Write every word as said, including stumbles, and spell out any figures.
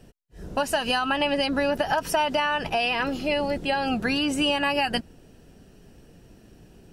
What's up, y'all? My name is Embry with the Upside Down A. I'm here with Young Breezy, and I got the